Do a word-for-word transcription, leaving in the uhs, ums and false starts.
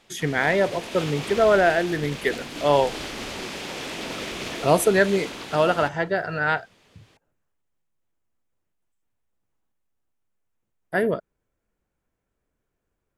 مش معايا باكتر من كده ولا اقل من كده. اه انا اصلا يا ابني هقول لك على حاجه. انا ايوه